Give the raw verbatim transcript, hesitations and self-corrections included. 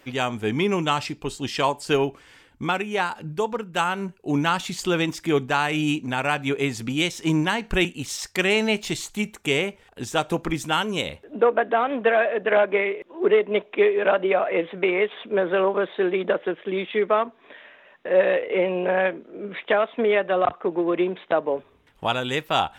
v jménu našich poslušalců. Maria, dobrý den u naší slovenské oddaji na rádiu es bé es i najprej iskrené čestitke za to priznanie. Dobrý den, dra- drahé uredníky rádia es bé es. Me zelo veselí, da se slyšíva. In šťast mi je, da lahko govorim s tabo. Hvala lepa.